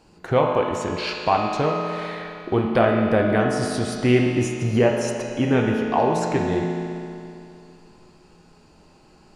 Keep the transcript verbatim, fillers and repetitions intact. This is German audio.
Körper ist entspannter und dein, dein ganzes System ist jetzt innerlich ausgelegt.